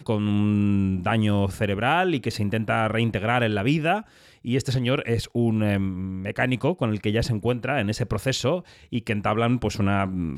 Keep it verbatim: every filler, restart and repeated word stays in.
con un daño cerebral y que se intenta reintegrar en la vida. Y este señor es un eh, mecánico con el que ya se encuentra en ese proceso y que entablan pues una